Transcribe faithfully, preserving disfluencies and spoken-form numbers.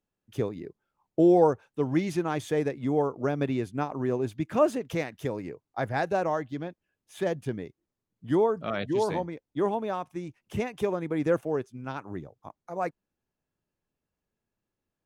kill you. Or the reason I say that your remedy is not real is because it can't kill you. I've had that argument said to me. Your oh, your home your homeopathy can't kill anybody, therefore it's not real. I'm like,